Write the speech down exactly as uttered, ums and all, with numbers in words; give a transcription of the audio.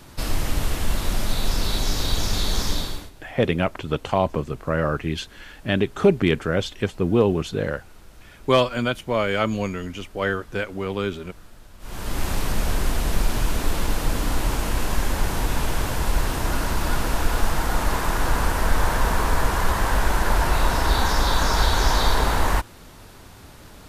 heading up to the top of the priorities, and it could be addressed if the will was there. Well, and that's why I'm wondering just where that will is. And